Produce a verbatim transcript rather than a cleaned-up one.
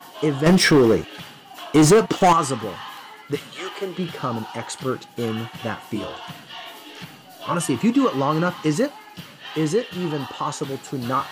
eventually, is it plausible that you can become an expert in that field? Honestly, if you do it long enough, is it, is it even possible to not